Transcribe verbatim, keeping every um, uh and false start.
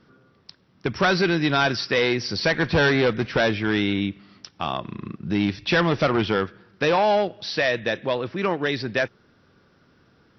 the President of the United States, the Secretary of the Treasury, um, the Chairman of the Federal Reserve, they all said that, well, if we don't raise the debt